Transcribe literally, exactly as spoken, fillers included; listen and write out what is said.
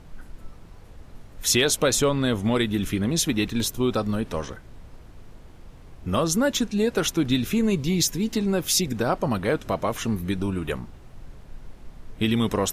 Все спасенные в море дельфинами свидетельствуют одно и то же. Но значит ли это, что дельфины действительно всегда помогают попавшим в беду людям? Или мы просто